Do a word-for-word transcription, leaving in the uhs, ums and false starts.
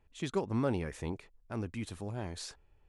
She's got the money, I think, and the beautiful house.